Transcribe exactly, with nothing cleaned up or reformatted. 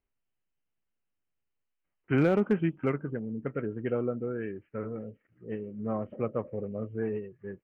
Claro que sí, claro que sí. A mí me encantaría seguir hablando de estas eh, nuevas plataformas de, de